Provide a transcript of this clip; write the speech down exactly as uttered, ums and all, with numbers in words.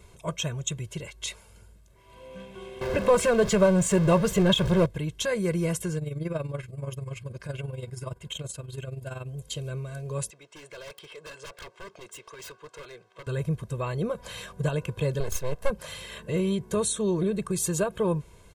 O čemu će biti reči? Pretpostavljam da će vam se dopasti naša prva priča, jer jeste zanimljiva, možda, možda možemo da kažemo i egzotična, s obzirom da će nam gosti biti iz dalekih, da zapravo putnici koji su putovali po dalekim putovanjima u daleke predele sveta. I to su ljudi koji se zapravo